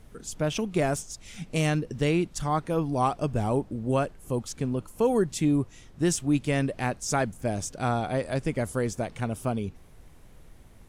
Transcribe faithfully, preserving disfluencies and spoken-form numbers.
special guests, and they talk a lot about what folks can look forward to this weekend at Cybfest. Uh, I, I think I phrased that kind of funny.